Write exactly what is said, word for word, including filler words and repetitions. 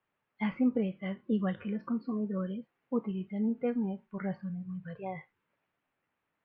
Las empresas, igual que los consumidores, utilizan Internet por razones muy variadas.